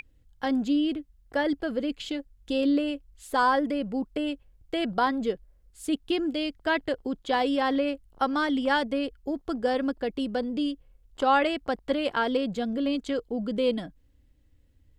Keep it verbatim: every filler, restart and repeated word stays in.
अंजीर, कल्पवृक्ष, केले, साल दे बूह्टे ते बंझ, सिक्किम दे घट्ट उच्चाई आह्‌ले हमालिया दे उप गर्मकटिबंधी चौड़े पत्तरे आह्‌ले जंगलें च उगदे न।